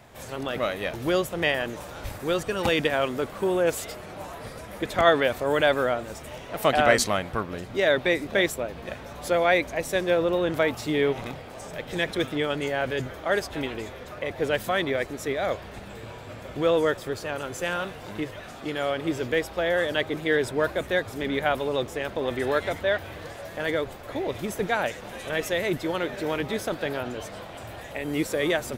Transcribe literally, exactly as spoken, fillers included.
And I'm like, right, yeah. Will's the man. Will's gonna lay down the coolest guitar riff or whatever on this. A funky um, bass line, probably. Yeah, or ba bass line. Yeah. So I, I send a little invite to you. Mm-hmm. I connect with you on the Avid artist community. Because I find you, I can see, oh, Will works for Sound on Sound. He's, you know, and he's a bass player, and I can hear his work up there, because maybe you have a little example of your work up there. And I go, cool, he's the guy. And I say, hey, do you want to do you want to do something on this? And you say, yes, of